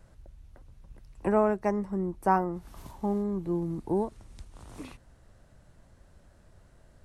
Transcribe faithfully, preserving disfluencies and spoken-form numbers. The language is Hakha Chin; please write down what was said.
Rawl kan hun cang, hung dum uh.